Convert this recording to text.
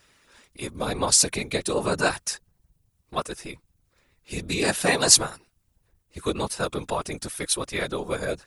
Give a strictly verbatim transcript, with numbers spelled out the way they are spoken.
If my master can get over that, muttered he, he'd be a famous man. He could not help imparting to Fix what he had overheard.